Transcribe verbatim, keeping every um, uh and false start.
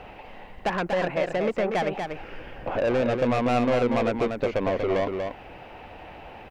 tähän perheeseen? Miten kävi? Elina, tämä meidän nuorimmainen tyttö sanoi silloin